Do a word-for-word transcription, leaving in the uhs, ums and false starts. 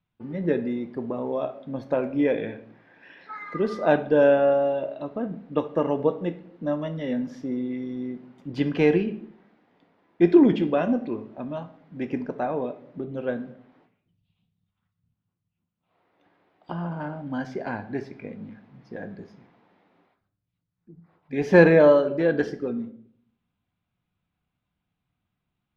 Ini jadi kebawa nostalgia ya. Terus ada apa Dokter Robotnik namanya yang si Jim Carrey itu lucu banget loh, ama bikin ketawa beneran. Ah, masih ada sih kayaknya, masih ada sih. Dia serial, dia ada sequelnya.